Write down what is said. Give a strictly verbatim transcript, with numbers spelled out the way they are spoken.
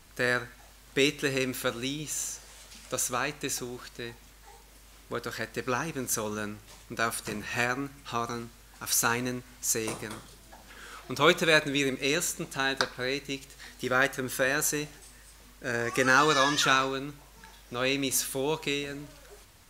der Bethlehem verließ, das Weite suchte, wo er doch hätte bleiben sollen und auf den Herrn harren, auf seinen Segen. Und heute werden wir im ersten Teil der Predigt die weiteren Verse äh, genauer anschauen, Noemis Vorgehen,